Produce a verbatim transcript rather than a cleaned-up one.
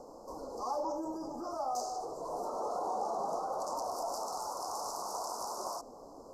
Ay, bugün biz bu kadar.